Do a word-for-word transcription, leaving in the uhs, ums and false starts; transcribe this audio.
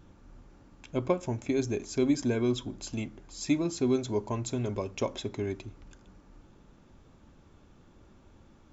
Apart from fears that service levels would slip, civil servants were concerned about job security.